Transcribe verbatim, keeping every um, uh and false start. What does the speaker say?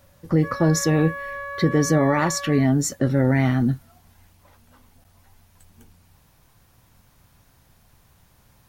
closer to the Zoroastrians of Iran.